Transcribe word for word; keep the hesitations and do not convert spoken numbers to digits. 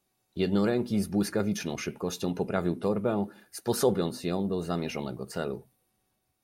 "Jednoręki z błyskawiczną szybkością poprawił torbę, sposobiąc ją do zamierzonego celu."